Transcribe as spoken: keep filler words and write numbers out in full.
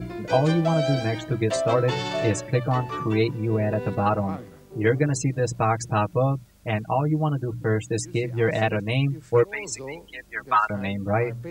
And all you want to do next to get started is click on Create New Ad at the bottom. You're going to see this box pop up, and all you want to do first is give your ad a name, or basically give your bot a name, right?